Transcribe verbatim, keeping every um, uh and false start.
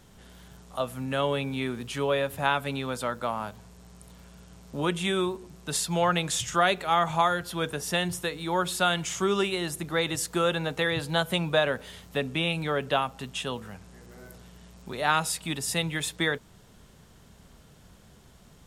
of knowing you, the joy of having you as our God. Would you this morning strike our hearts with a sense that your Son truly is the greatest good and that there is nothing better than being your adopted children. Amen. We ask you to send your Spirit